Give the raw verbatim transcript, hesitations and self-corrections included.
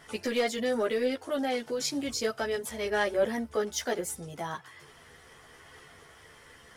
빅토리아주는 월요일 코로나십구 신규 지역 감염 사례가 열한 건 추가됐습니다.